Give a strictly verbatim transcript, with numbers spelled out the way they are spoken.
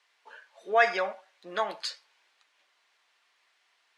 Royan, Nantes.